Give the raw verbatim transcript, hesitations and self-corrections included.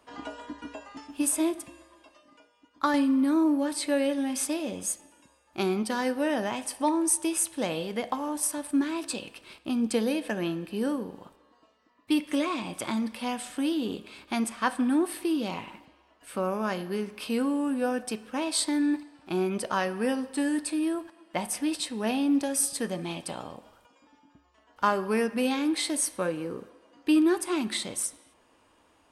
He said, I know what your illness is, and I will at once display the arts of magic in delivering you. Be glad and carefree, and have no fear, for I will cure your depression, and I will do to you that which rain does to the meadow. I will be anxious for you. Be not anxious.